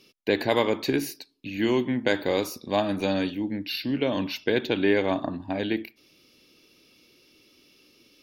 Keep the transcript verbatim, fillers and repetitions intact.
Der Kabarettist Jürgen Beckers war in seiner Jugend Schüler und später Lehrer am Hl.